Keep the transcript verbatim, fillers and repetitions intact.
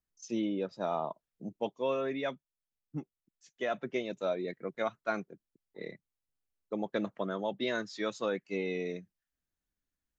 Sí, o sea, un poco diría, queda pequeño todavía, creo que bastante, porque como que nos ponemos bien ansiosos de que